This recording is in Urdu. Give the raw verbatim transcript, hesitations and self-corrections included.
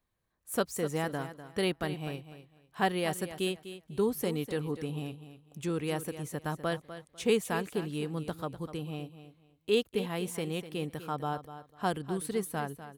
سب سے زیادہ تریپن ہے۔ ہر ریاست کے دو سینیٹر ہوتے ہیں جو ریاستی سطح پر چھ سال کے لیے منتخب ہوتے ہیں ایک تہائی سینیٹ کے انتخابات ہر دوسرے سال